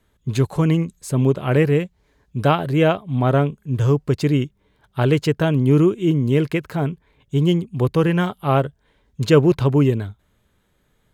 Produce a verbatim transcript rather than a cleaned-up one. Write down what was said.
ᱡᱚᱠᱷᱚᱱ ᱤᱧ ᱥᱟᱹᱢᱩᱫ ᱟᱲᱮᱨᱮ ᱫᱟᱜ ᱨᱮᱭᱟᱜ ᱢᱟᱨᱟᱝ ᱰᱷᱟᱹᱣ ᱯᱟᱹᱪᱨᱤ ᱟᱞᱮ ᱪᱮᱛᱟᱱ ᱧᱩᱨᱩᱜ ᱤᱧ ᱧᱮᱞ ᱠᱮᱫ ᱠᱷᱟᱱ ᱤᱧᱤᱧ ᱵᱚᱛᱚᱨᱮᱱᱟ ᱟᱨ ᱡᱟᱹᱵᱩᱛᱷᱟᱵᱩᱭᱮᱱᱟ ᱾